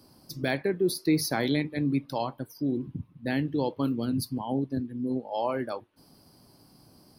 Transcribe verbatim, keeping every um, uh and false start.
It's better to stay silent and be thought a fool than to open one's mouth and remove all doubt.